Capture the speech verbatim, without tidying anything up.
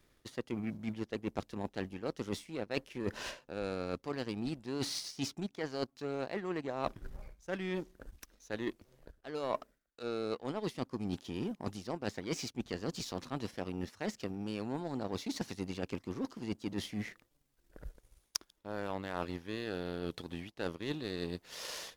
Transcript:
cette bibliothèque départementale du Lot. Je suis avec euh, Paul et Rémi de Sismic Azote. Hello les gars. Salut. Salut. Alors, euh, on a reçu un communiqué en disant, bah ça y est, Sismic Azote, ils sont en train de faire une fresque, mais au moment où on a reçu, ça faisait déjà quelques jours que vous étiez dessus. Euh, on est arrivé euh, autour du huit avril et